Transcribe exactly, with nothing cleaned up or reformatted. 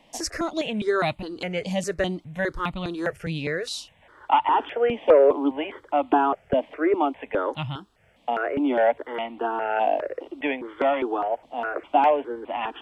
This is currently in Europe, and, and it has it been very popular in Europe for years? Uh, actually, so released about uh, three months ago uh-huh. uh, in Europe, and uh, doing very well. Uh, thousands, actually.